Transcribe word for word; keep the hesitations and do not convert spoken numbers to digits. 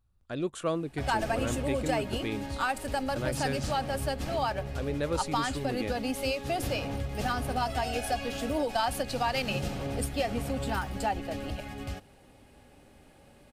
I looked around the kitchen. कार्यवाही शुरू हो जाएगी। आठ सितंबर को स्थगित हुआ था सत्र और I mean, पाँच फरवरी से फिर से विधानसभा का ये सत्र शुरू होगा। सचिवालय ने इसकी अधिसूचना जारी कर दी है।